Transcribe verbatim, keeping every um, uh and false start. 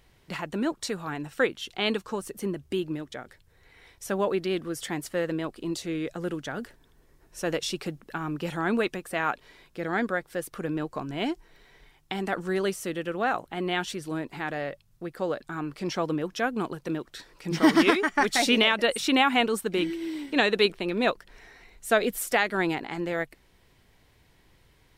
it had the milk too high in the fridge. And of course it's in the big milk jug. So what we did was transfer the milk into a little jug so that she could um, get her own Weet-Bix out, get her own breakfast, put her milk on there. And that really suited her well. And now she's learnt how to, we call it um, control the milk jug, not let the milk control you, which she yes. now do, she now handles the big, you know, the big thing of milk. So it's staggering, and, and there are